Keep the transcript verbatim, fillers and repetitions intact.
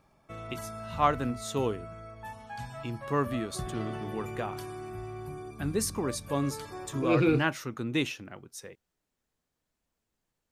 It's hardened soil, impervious to the Word of God. And this corresponds to our natural condition, I would say.